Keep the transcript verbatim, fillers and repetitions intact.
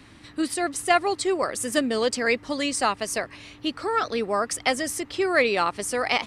who served several tours as a military police officer. He currently works as a security officer at